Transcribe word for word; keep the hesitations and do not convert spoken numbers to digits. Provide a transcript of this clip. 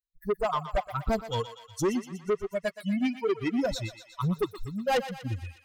ক্রেতা আমটা কাটার পর যেই ভিন্ন পোকাটা ক্লিনিং করে বেরিয়ে আসে, আমি তো ঘৃণায় ফুঁকড়ে যাই।